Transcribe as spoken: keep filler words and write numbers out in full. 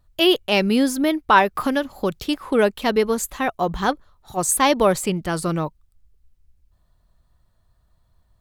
এই এম্যুজমেণ্ট পাৰ্কখনত সঠিক সুৰক্ষা ব্যৱস্থাৰ অভাৱ সঁচাই বৰ চিন্তাজনক।